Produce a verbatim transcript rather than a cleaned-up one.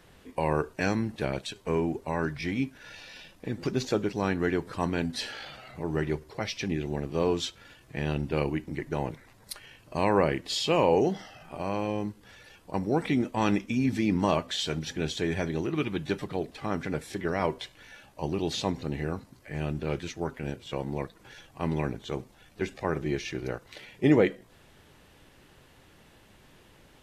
r m dot org and put in the subject line radio comment or radio question, either one of those, and uh, we can get going. All right, so um, I'm working on E V Mux. I'm just going to say having a little bit of a difficult time trying to figure out a little something here, and uh, just working it. So I'm, lear I'm learning. So there's part of the issue there. Anyway,